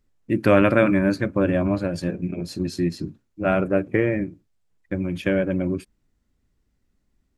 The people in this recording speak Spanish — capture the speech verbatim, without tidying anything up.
Y todas las reuniones que podríamos hacer, ¿no? Sí, sí, sí. La verdad que, que muy chévere, me gusta.